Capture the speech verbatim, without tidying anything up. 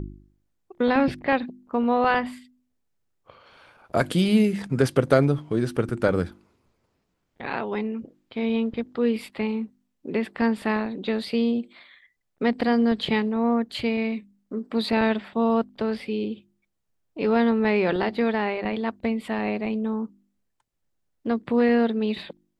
Hola Oscar, ¿cómo vas? Aquí despertando, hoy desperté tarde. Ah, bueno, qué bien que pudiste descansar. Yo sí me trasnoché anoche, me puse a ver fotos y, y bueno, me dio la lloradera y la pensadera y no, no pude dormir.